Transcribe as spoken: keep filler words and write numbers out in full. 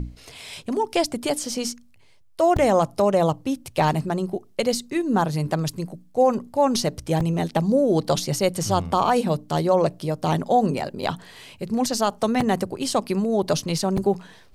Ja mulla kesti, tiedätkö, siis todella, todella pitkään, että mä niinku edes ymmärsin tämmöistä niinku kon- konseptia nimeltä muutos ja se, että se saattaa mm. aiheuttaa jollekin jotain ongelmia. Että mulla se saattoi mennä, että joku isokin muutos, niin se on niinku